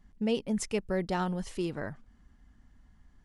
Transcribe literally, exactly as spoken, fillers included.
Mate and skipper down with fever.